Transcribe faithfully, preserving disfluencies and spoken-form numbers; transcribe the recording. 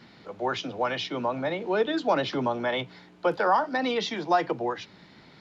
abortion is one issue among many. Well, it is one issue among many, but there aren't many issues like abortion.